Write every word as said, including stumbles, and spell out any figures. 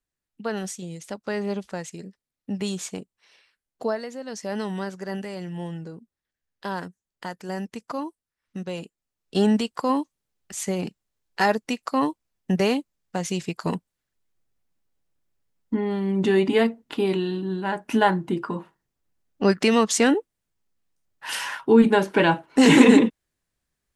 Bueno, sí, esta puede ser fácil. Dice, ¿cuál es el océano más grande del mundo? A, Atlántico, B, Índico, C, Ártico, D, Pacífico. Mm, yo diría que el Atlántico. Última opción. Uy, no, espera.